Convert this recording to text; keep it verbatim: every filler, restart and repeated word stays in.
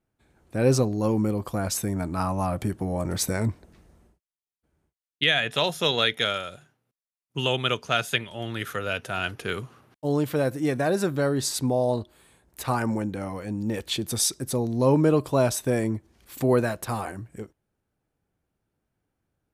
That is a low middle class thing that not a lot of people will understand. Yeah, it's also like a low middle class thing only for that time too. Only for that. Yeah, that is a very small time window and niche. It's a it's a low middle class thing for that time. It,